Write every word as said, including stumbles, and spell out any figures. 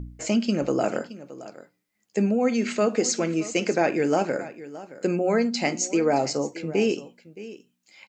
thinking of a lover. The more you focus when you think about your lover, the more intense the arousal can be.